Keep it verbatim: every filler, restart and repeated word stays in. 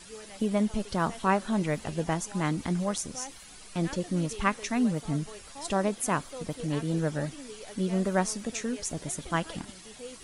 He then picked out five hundred of the best men and horses, and taking his pack train with him, started south to the Canadian River, leaving the rest of the troops at the supply camp.